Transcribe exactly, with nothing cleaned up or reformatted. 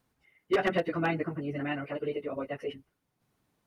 He attempted to combine the companies in a manner calculated to avoid taxation.